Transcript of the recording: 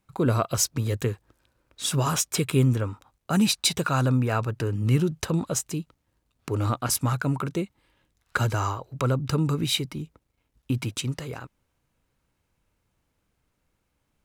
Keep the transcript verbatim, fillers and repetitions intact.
व्याकुलः अस्मि यत् स्वास्थ्यकेन्द्रम् अनिश्चितकालं यावत् निरुद्धम् अस्ति, पुनः अस्माकं कृते कदा उपलब्धं भविष्यति इति चिन्तयामि।